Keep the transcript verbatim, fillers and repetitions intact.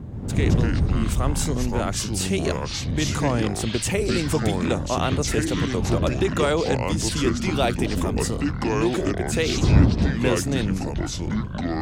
i fremtiden vil acceptere bitcoin som betaling for biler og andre Tesla-produkter. Og det gør jo, at vi siger direkte ind i fremtiden. Nu kan vi betale med sådan en